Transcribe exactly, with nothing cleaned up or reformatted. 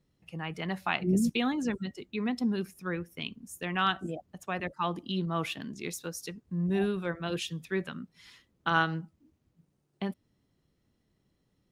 can identify it, because mm-hmm. feelings are meant to, you're meant to move through things. They're not, yeah. that's why they're called emotions. You're supposed to move or motion through them. Um,